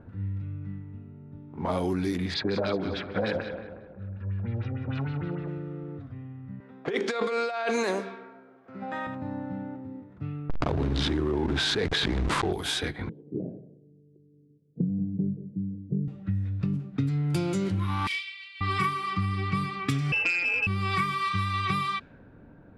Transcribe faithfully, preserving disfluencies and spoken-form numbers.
My old lady said I was fat. Picked up a lightning. I went zero to sexy in four seconds.